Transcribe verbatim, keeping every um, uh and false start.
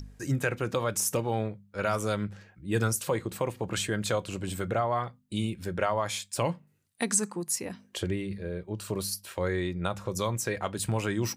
interpretować z tobą razem jeden z twoich utworów. Poprosiłem cię o to, żebyś wybrała i wybrałaś co? Egzekucję. Czyli y, utwór z twojej nadchodzącej, a być może już